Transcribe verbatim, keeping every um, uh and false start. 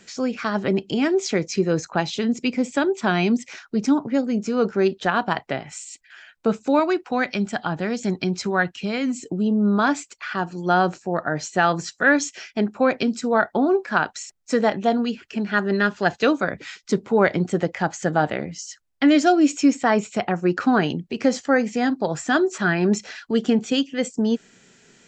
actually have an answer to those questions because sometimes we don't really do a great job at this. Before we pour into others and into our kids, we must have love for ourselves first and pour into our own cups so that then we can have enough left over to pour into the cups of others. And there's always two sides to every coin because, for example, sometimes we can take this meat